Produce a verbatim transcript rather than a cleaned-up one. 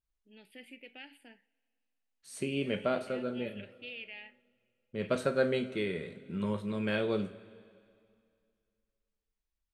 No sé si te pasa, Sí, me como que pasa ando de también. flojera. Me pasa también que no, no me hago el